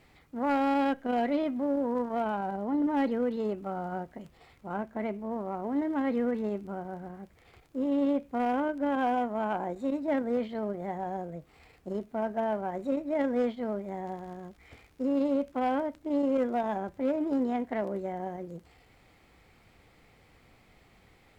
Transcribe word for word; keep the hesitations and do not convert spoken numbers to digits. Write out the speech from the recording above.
वाकरे बुवा उन मर्यो रे बाक, वाकरे बुवा उन मर्यो रे बाक. И погава зидели жуяли, и погава зидели жуяли, и попила пременем крояли.